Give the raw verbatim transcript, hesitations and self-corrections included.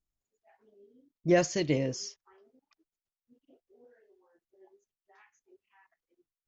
Yes, it is.